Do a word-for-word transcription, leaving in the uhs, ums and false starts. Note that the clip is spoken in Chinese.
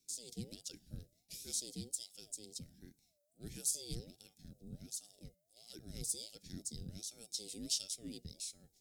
是一天没讲话，还是一天解放自己讲话？我还是一样每天跑步，我还是一样，我还是一个跑者，我还是会继续写出一本书。